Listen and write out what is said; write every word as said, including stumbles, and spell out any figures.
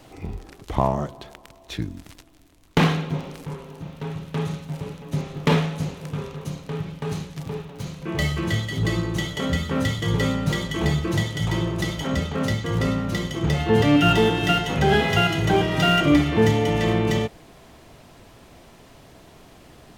Part two.